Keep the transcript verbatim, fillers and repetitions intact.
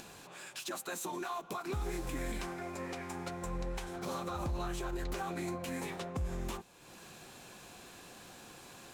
Šťastné jsou naopak novinky, hlava holá, žádné pramínky.